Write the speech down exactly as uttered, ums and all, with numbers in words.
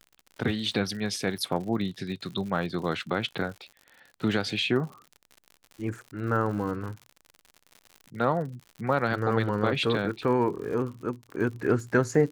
três das minhas séries favoritas e tudo mais. Eu gosto bastante. Tu já assistiu? Inf- Não, mano. Não? Mano, eu Não, recomendo mano, eu tô, eu bastante. tô, eu, eu, eu, eu tenho certeza